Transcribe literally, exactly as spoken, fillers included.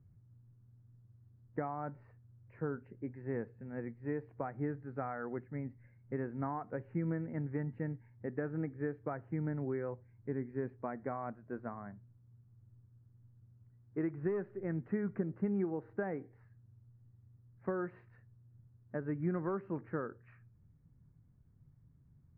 God's church exists, and it exists by His desire, which means it is not a human invention. It doesn't exist by human will. It exists by God's design. It exists in two continual states. First, as a universal church.